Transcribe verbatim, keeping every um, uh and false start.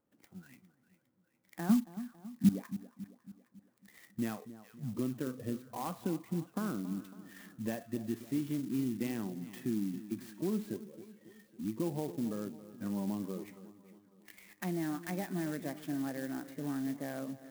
Oh? Yeah. Now, Gunther has also confirmed that the decision is down to exclusively Nico Hulkenberg and Romain Grosjean. I know. I got my rejection letter not too long ago.